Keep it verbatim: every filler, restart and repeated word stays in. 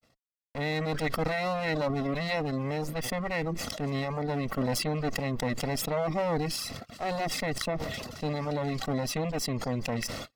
En el recorrido de la veeduría del mes de febrero teníamos la vinculación de treinta y tres trabajadores, a la fecha tenemos la vinculación de cincuenta y seis.